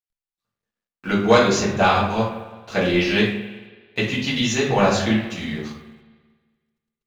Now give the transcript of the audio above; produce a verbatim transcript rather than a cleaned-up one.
Le bois de cet arbre, très léger, est utilisé pour la sculpture.